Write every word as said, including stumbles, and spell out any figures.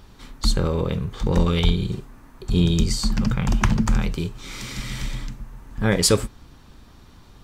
So employees, okay, I D. All right, so